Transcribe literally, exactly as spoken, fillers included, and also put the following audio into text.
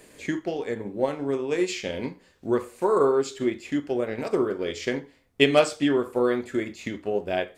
tuple in one relation refers to a tuple in another relation, it must be referring to a tuple that